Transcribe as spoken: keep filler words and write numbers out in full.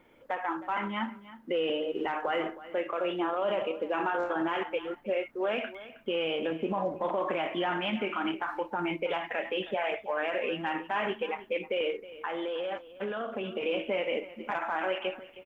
esta campaña de la cual soy coordinadora, que se llama Doná el peluche de tu ex, que lo hicimos un poco creativamente con esta justamente la estrategia de poder enganchar y que la gente al leerlo se interese de, para saber de qué